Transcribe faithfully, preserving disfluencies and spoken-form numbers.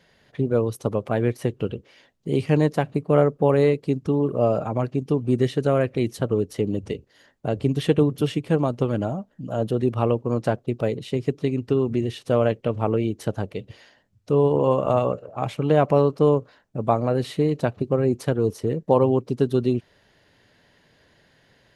চাকরি ব্যবস্থা বা প্রাইভেট সেক্টরে। এইখানে চাকরি করার পরে কিন্তু আহ, আমার কিন্তু বিদেশে যাওয়ার একটা ইচ্ছা রয়েছে এমনিতে। আহ, কিন্তু সেটা উচ্চশিক্ষার মাধ্যমে না। আহ, যদি ভালো কোনো চাকরি পাই সেক্ষেত্রে কিন্তু বিদেশে যাওয়ার একটা ভালোই ইচ্ছা থাকে। তো আহ, আসলে আপাতত বাংলাদেশে চাকরি করার ইচ্ছা রয়েছে, পরবর্তীতে যদি